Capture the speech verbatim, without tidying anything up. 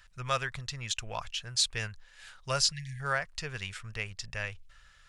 The mother continues to watch and spin, lessening her activity from day to day.